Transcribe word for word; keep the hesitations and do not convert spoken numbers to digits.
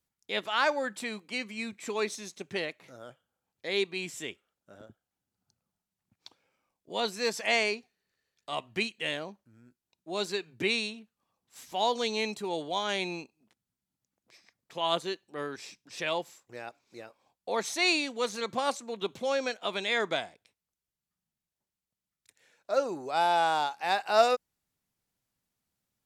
if I were to give you choices to pick, uh-huh. A, B, C, uh-huh. was this A, a beatdown? Mm-hmm. Was it B, falling into a wine closet or sh- shelf? Yeah, yeah. Or C, was it a possible deployment of an airbag? Oh, uh, uh, oh.